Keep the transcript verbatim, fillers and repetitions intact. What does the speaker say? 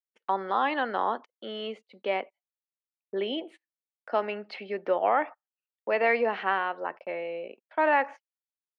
online or not, is to get leads coming to your door, whether you have like a product